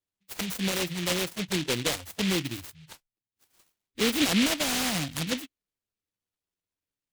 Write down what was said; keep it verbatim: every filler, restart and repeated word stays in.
삼십만 원 상당의 상품권과 선물 드리겠습니다. 요즘 엄마가 아버지